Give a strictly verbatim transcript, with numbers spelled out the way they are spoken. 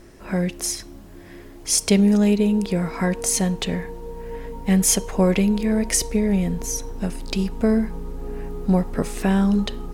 hertz, stimulating your heart center and supporting your experience of deeper, more profound